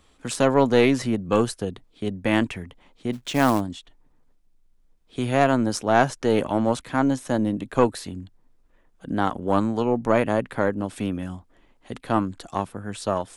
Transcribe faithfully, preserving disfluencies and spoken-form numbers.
For several days he had boasted, he had bantered, he had challenged. He had on this last day almost condescending to coaxing, but not one little bright-eyed cardinal female had come to offer herself.